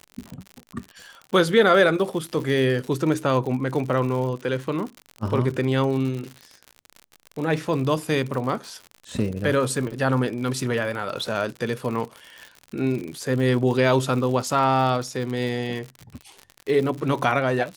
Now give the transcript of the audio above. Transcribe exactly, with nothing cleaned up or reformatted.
Pues bien, a ver, ando justo que justo me he estado, com- me he comprado un nuevo teléfono porque Ajá. tenía un, un iPhone doce Pro Max, Sí, mira. pero se me- ya no me, no me sirve ya de nada. O sea, el teléfono mm, se me buguea usando WhatsApp, se me eh, no, no carga ya.